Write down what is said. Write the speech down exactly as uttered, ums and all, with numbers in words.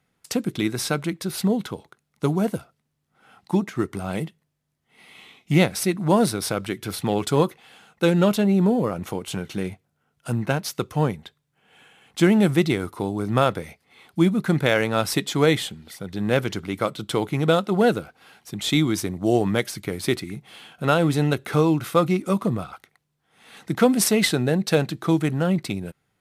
typically the subject of small talk, the weather. Gut replied, "Yes, it was a subject of small talk, though not any more, unfortunately. And that's the point. During a video call with Mabe, we were comparing our situations and inevitably got to talking about the weather, since she was in warm Mexico City and I was in the cold, foggy Uckermark. The conversation then turned to COVID nineteen